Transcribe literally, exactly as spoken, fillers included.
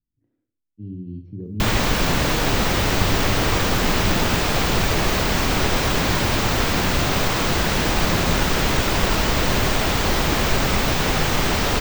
Y si dominas